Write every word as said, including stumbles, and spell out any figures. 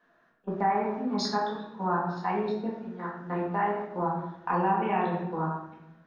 Eta ezin eskatuzkoa, saihestezina, nahitaezkoa, halabeharrezkoa.